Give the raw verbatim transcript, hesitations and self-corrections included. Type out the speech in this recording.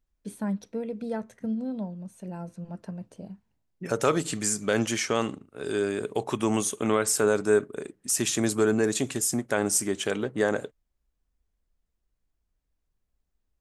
Bir sanki böyle bir yatkınlığın olması lazım matematiğe. Ya tabii ki biz bence şu an e, okuduğumuz üniversitelerde e, seçtiğimiz bölümler için kesinlikle aynısı geçerli. Yani